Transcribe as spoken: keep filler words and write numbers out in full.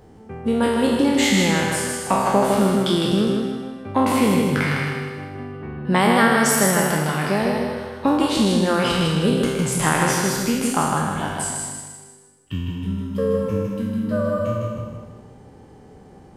wie man mitten im Schmerz auch Hoffnung geben und finden kann. Mein Name ist Renate Nagel und ich nehme euch nun mit ins Tageshospiz Auernplatz.